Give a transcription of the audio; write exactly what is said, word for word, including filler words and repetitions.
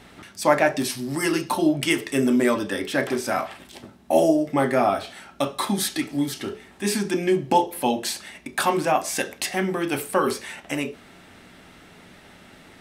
So I got this really cool gift in the mail today. Check this out. Oh my gosh, Acoustic Rooster. This is the new book, folks. It comes out September the first, and it